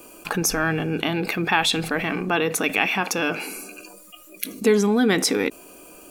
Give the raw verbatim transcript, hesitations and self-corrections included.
concern and, and compassion for him, but it's like I have to, there's a limit to it.